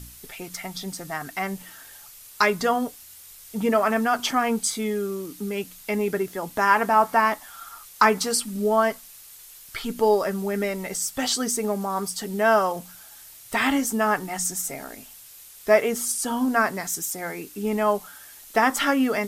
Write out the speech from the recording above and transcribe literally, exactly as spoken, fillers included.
pay attention to them. And I don't, you know, and I'm not trying to make anybody feel bad about that. I just want people and women, especially single moms, to know that is not necessary. That is so not necessary. You know, that's how you end